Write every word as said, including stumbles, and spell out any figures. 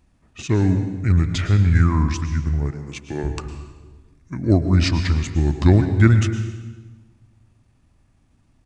So, in the ten years that you've been writing this book, or researching this book, going, getting to...